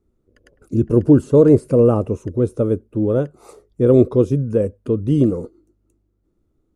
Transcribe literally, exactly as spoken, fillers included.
Il propulsore installato su questa vettura era un cosiddetto Dino.